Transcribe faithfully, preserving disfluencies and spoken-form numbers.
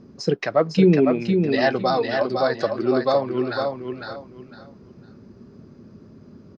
الكبابجي ونقاله بقى ونقعدوا بقى يطبلوا له بقى ونقول له